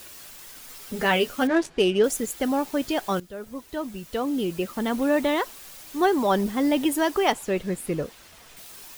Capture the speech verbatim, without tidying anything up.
গাড়ীখনৰ ষ্টেৰিঅ' ছিষ্টেমৰ সৈতে অন্তৰ্ভুক্ত বিতং নিৰ্দেশনাবোৰৰ দ্বাৰা মই মন ভাল লাগি যোৱাগৈ আচৰিত হৈছিলোঁ।